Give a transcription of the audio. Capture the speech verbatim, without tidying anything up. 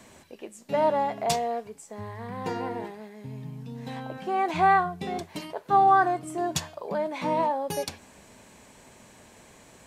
It gets better every time. I can't help it if I wanted to, I wouldn't help it.